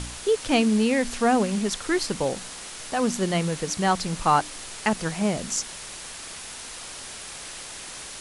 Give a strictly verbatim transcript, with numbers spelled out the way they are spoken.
He came near throwing his crucible, that was the name of his melting pot, at their heads.